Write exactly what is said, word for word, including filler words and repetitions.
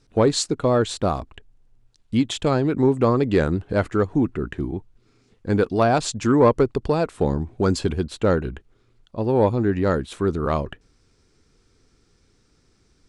Twice the car stopped. Each time it moved on again after a hoot or two, and at last drew up at the platform whence it had started, although a hundred yards further out.